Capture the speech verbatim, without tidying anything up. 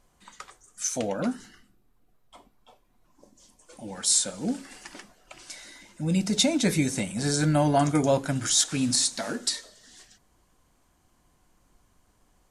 four or so. And we need to change a few things. This is a no longer welcome screen start.